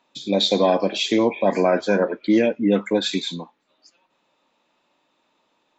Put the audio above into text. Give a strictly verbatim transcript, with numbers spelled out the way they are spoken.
la seva aversió per la jerarquia i el classisme.